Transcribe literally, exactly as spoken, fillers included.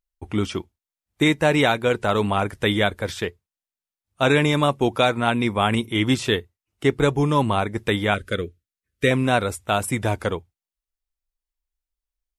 મોકલું છું. તે તારી આગળ તારો માર્ગ તૈયાર કરશે. અરણ્યમાં પોકારનારની વાણી એવી છે કે પ્રભુનો માર્ગ તૈયાર કરો, તેમના રસ્તા સીધા કરો.